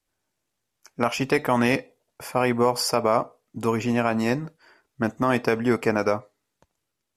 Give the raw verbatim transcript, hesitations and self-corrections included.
L'architecte en est Faribor Sabah, d'origine iranienne, maintenant établi au Canada.